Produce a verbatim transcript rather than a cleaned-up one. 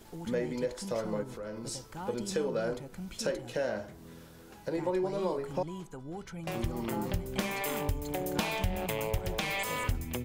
Maybe next time, my friends. But until then, take care. Anybody want a lollipop? Leave the watering mm.